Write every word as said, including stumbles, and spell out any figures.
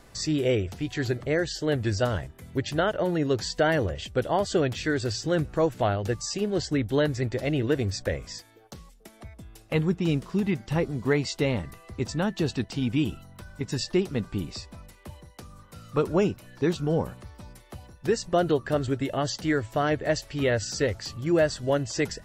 C A features an Air Slim design, which not only looks stylish but also ensures a slim profile that seamlessly blends into any living space. And with the included Titan Gray stand, it's not just a T V, it's a statement piece. But wait, there's more. This bundle comes with the austere five S P S six U S sixteen